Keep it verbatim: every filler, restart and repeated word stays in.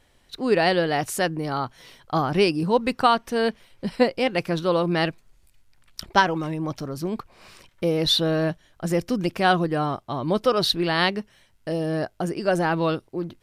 és újra elő lehet szedni a, a régi hobbikat. Érdekes dolog, mert párommal mi motorozunk, és azért tudni kell, hogy a, a motoros világ az igazából úgy